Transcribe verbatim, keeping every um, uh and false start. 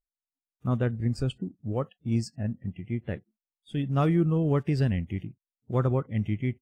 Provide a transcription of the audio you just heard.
Now that brings us to what is an entity type. So now you know what is an entity. What about entity